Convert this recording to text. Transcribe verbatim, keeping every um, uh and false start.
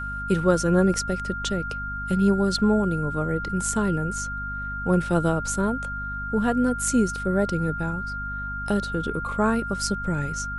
It was an unexpected check, and he was mourning over it in silence, when Father Absinthe, who had not ceased ferreting about, uttered a cry of surprise.